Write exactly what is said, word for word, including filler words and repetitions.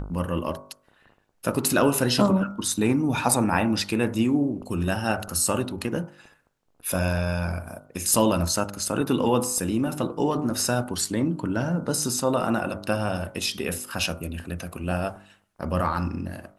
بره الارض. فكنت في الاول فرشه كلها اه. بورسلين، وحصل معايا المشكله دي وكلها اتكسرت وكده. فالصاله نفسها اتكسرت، الاوض السليمه، فالاوض نفسها بورسلين كلها، بس الصاله انا قلبتها اتش دي اف خشب، يعني خليتها كلها عباره عن